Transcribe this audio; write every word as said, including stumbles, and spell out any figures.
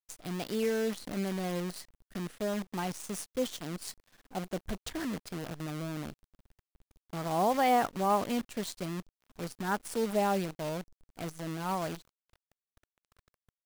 and the ears and the nose confirmed my suspicions of the paternity of Maloney. But all that, while interesting, was not so valuable as the knowledge